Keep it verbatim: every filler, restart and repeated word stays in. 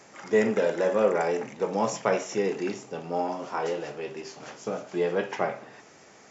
then the level right the more spicier it is the more higher level it is so we ever tried